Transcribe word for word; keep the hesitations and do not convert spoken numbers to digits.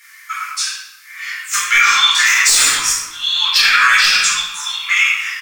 From behold henceforth all generations will call me